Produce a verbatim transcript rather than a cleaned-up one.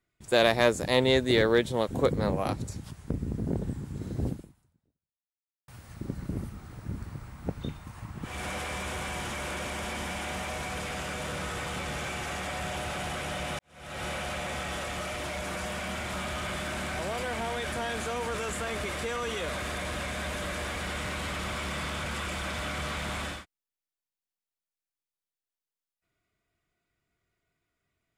that it has any of the original equipment left. I wonder how many times over this thing could kill you.